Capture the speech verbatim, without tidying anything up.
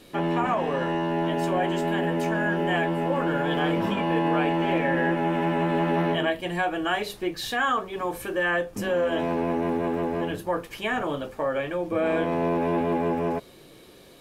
power, and so I just kind of turn that corner and I keep it right there, and I can have a nice big sound, you know, for that, uh, and it's marked piano in the part, I know, but